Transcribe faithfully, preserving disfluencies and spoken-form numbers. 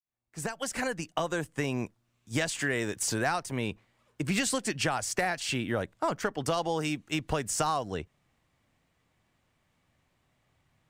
Because that was kind of the other thing yesterday that stood out to me. If you just looked at Ja's stat sheet, you're like, oh, triple-double, he he played solidly.